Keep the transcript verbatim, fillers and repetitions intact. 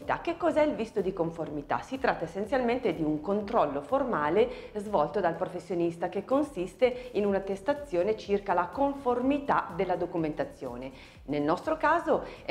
Che cos'è il visto di conformità? Si tratta essenzialmente di un controllo formale svolto dal professionista che consiste in un'attestazione circa la conformità della documentazione. Nel nostro caso